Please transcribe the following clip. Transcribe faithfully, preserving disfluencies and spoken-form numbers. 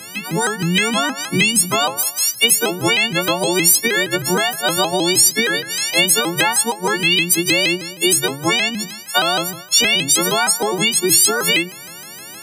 The word pneuma means both. It's the wind of the Holy Spirit, the breath of the Holy Spirit. And so that's what we're needing today, is the wind of change. So the last four weeks we surveyed